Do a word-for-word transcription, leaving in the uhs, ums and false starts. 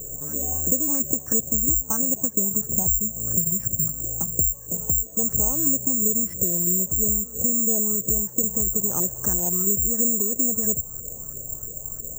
Regelmäßig treten wie spannende Persönlichkeiten im Gespräch. Wenn Frauen mitten im Leben stehen, mit ihren Kindern, mit ihren vielfältigen Aufgaben, mit ihrem Leben, mit ihrer